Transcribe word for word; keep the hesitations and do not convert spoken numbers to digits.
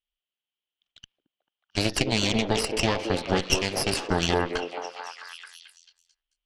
Visiting a university offers great chances for work.